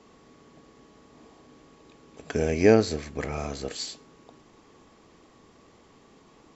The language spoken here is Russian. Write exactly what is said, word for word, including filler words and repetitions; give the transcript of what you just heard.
гаязов бразерс